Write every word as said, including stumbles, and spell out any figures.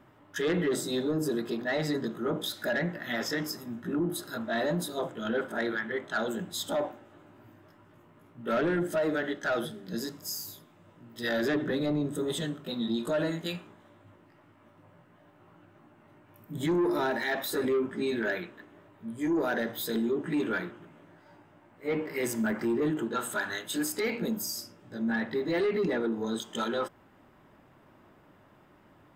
Trade receivables recognized in the group's current assets includes a balance of five hundred thousand. Stop. five hundred thousand. Does it does it bring any information? Can you recall anything? You are absolutely right. You are absolutely right. It is material to the financial statements. The materiality level was